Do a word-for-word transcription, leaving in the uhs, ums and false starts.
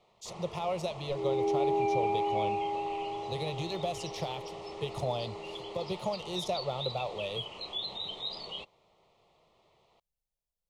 the powers that be are going to try to control Bitcoin. They're going to do their best to track Bitcoin, but Bitcoin is that roundabout way.